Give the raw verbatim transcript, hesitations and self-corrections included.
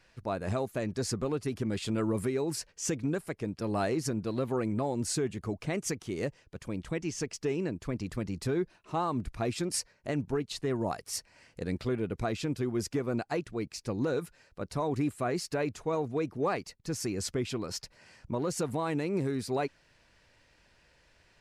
by the Health and Disability Commissioner reveals significant delays in delivering non-surgical cancer care between twenty sixteen and twenty twenty-two harmed patients and breached their rights. It included a patient who was given eight weeks to live but told he faced a twelve-week wait to see a specialist. Melissa Vining, who's late